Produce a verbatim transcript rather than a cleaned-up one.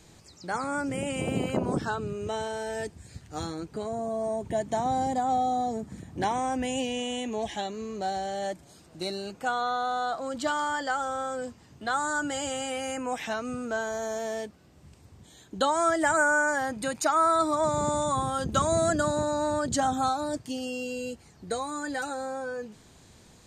नामे मोहम्मद आँखों का तारा, नामे मोहम्मद दिल का उजाला, नामे मोहम्मद। दौलत जो चाहो दोनों जहां की, दौलत